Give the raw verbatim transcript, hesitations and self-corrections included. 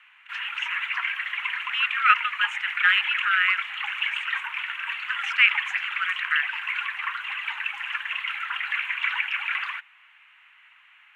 He drew up a list of ninety-five little statements that he wanted to earn.